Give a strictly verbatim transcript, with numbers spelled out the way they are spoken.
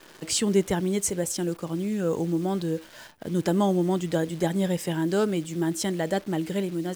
L'action déterminée de Sébastien Lecornu, euh, au moment de, notamment au moment du, du dernier référendum et du maintien de la date malgré les menaces.